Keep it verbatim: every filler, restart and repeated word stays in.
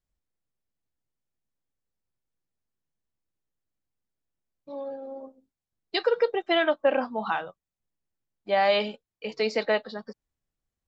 Mm, yo creo que prefiero los perros mojados. Ya es, estoy cerca de personas que...